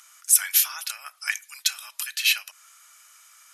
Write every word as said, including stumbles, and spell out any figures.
Sein Vater, ein unterer britischer